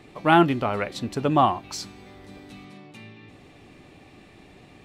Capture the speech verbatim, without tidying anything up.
round in direction to the marks.